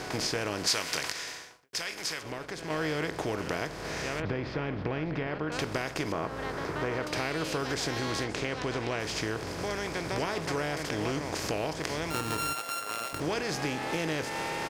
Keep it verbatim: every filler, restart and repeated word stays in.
set on something. Titans have Marcus Mariota at quarterback. They signed Blaine Gabbert to back him up. They have Tyler Ferguson, who was in camp with him last year. Why draft Luke Falk? What is the N F L